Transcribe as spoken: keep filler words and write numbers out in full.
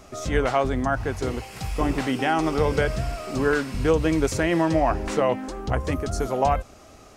This year the housing markets are going to be down a little bit. We're building the same or more, so I think it says a lot